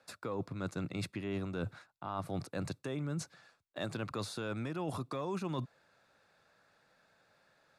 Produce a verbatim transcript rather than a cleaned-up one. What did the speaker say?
verkopen met een inspirerende avond entertainment. En toen heb ik als uh, middel gekozen, omdat